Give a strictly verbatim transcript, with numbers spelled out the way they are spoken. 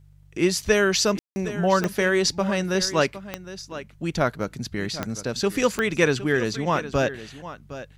is there something there more something nefarious more behind nefarious this? Like, behind this? Like we talk about conspiracies and stuff, so feel free to get as weird as you want, but